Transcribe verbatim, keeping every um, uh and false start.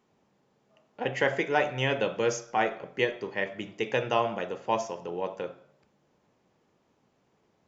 a traffic light near the burst pipe appeared to have been taken down by the force of the water